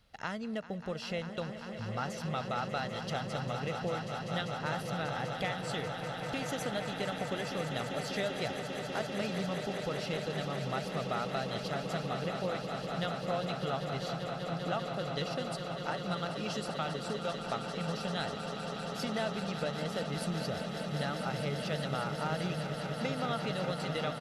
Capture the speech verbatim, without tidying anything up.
anim na porsyentong mas mababa na tsansang mag-report ng asthma at cancer kaysa sa natitirang populasyon ng Australia at may limampu porsyento namang mas mababa na tsansang mag-report ng chronic lung conditions at mga isyu sa kalusugang pang-emosyonal. Sinabi ni Vanessa De Souza ng ahensya na maaaring may mga kinukonsiderang